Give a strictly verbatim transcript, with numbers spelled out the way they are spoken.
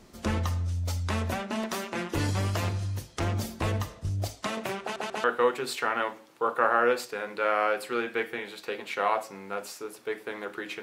Our coaches trying to work our hardest, and uh, it's really a big thing is just taking shots, and that's, that's a big thing they're preaching.